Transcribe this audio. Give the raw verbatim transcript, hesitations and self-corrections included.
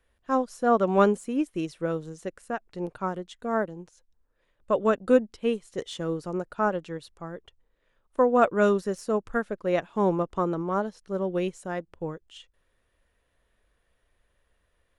How seldom one sees these roses except in cottage gardens! But what good taste it shows on the cottager's part, for what rose is so perfectly at home upon the modest little wayside porch?